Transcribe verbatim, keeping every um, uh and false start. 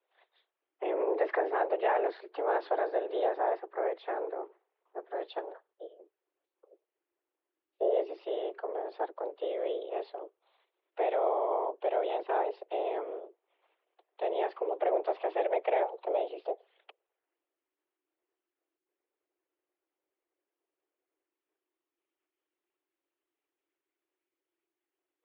eh, descansando ya las últimas horas del día, ¿sabes? Aprovechando, aprovechando. Sí, sí, sí, conversar contigo y eso. Pero, pero bien, ¿sabes? Eh, tenías como preguntas que hacerme, creo, que me dijiste.